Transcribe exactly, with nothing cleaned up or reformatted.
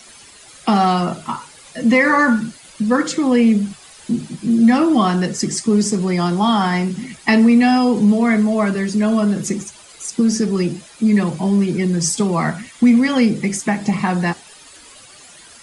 uh, there are virtually no one that's exclusively online, and we know more and more there's no one that's ex- exclusively, you know, only in the store. We really expect to have that